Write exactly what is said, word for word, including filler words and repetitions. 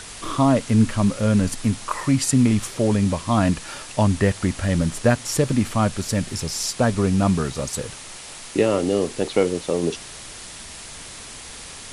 high income earners increasingly falling behind on debt repayments. That seventy-five percent is a staggering number, as I said. Yeah, no, thanks for having us on, Mister